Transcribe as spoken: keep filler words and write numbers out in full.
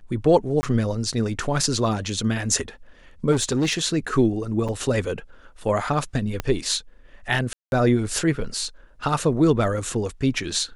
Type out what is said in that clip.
We bought watermelons nearly twice as large as a man's head, most deliciously cool and well-flavoured, for a halfpenny apiece, and for the value of threepence, half a wheelbarrow full of peaches.